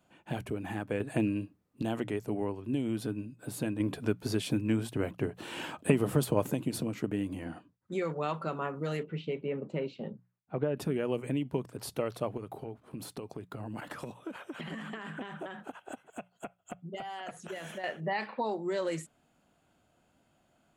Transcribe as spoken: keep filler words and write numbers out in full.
have to inhabit and navigate the world of news and ascending to the position of news director. Ava, first of all, thank you so much for being here. You're welcome. I really appreciate the invitation. I've got to tell you, I love any book that starts off with a quote from Stokely Carmichael. Yes, yes, that, that quote really